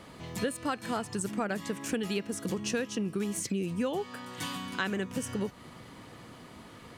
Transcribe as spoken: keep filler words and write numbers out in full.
This podcast is a product of Trinity Episcopal Church in Greece, New York. I'm an Episcopal